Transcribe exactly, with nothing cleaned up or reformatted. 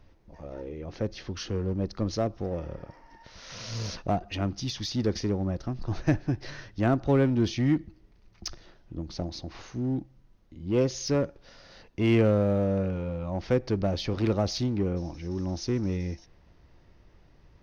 Voilà, et en fait il faut que je le mette comme ça pour... Euh... Ah, j'ai un petit souci d'accéléromètre hein, quand même. Il y a un problème dessus. Donc ça on s'en fout. Yes. Et euh, en fait bah, sur Real Racing, euh, bon, je vais vous le lancer mais...